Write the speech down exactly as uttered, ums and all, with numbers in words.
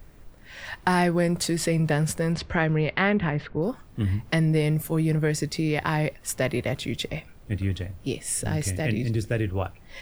I went to Saint Dunstan's primary and high school. Mm-hmm. And then for university, I studied at U J. At U J? Yes, okay. I studied. And, and you studied what?